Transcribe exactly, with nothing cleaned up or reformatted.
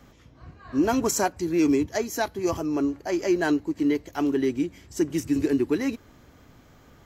nangu sarti réew mi ay sart yoo xam ne man ay ay naan ku ci nekk am nga léegi sa gis-gis nga indi ko léegi